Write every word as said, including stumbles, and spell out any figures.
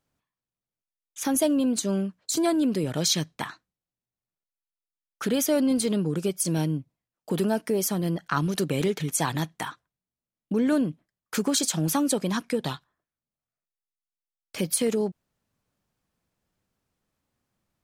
선생님 중 수녀님도 여럿이었다. 그래서였는지는 모르겠지만 고등학교에서는 아무도 매를 들지 않았다. 물론 그것이 정상적인 학교다. 대체로